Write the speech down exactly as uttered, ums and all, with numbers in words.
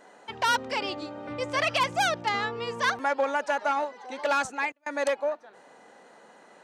Top करेगी, इस तरह कैसे होता है हमेशा। मैं बोलना चाहता हूँ कि क्लास नाइन में मेरे को